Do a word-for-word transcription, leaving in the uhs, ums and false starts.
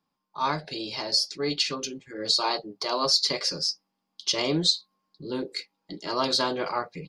Arpey has three children who reside in Dallas, Texas: James, Luke, and Alexandra Arpey.